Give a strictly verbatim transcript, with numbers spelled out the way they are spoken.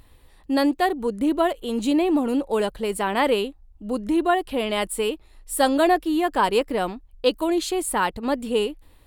नंतर बुद्धिबळ इंजिने म्हणून ओळखले जाणारे बुद्धिबळ खेळण्याचे संगणकीय कार्यक्रम एकोणीसशे साठ मध्ये